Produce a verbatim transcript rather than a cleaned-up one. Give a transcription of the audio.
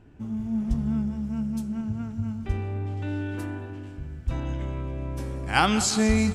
I'm saying